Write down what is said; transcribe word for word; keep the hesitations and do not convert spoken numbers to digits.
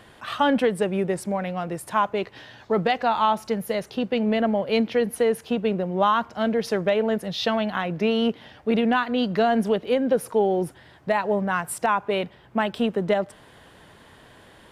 Hundreds of you this morning on this topic. Rebecca Austin says keeping minimal entrances, keeping them locked under surveillance and showing I D. We do not need guns within the schools. That will not stop it. Mike Keith, the Delta.